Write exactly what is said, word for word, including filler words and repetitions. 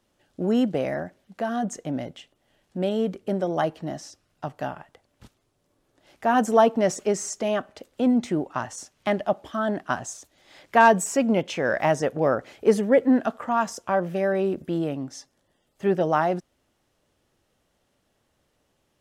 We bear God's image, made in the likeness of God. God's likeness is stamped into us and upon us. God's signature, as it were, is written across our very beings through the lives